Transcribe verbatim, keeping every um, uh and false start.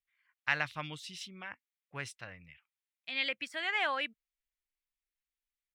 a la famosísima cuesta de enero. En el episodio de hoy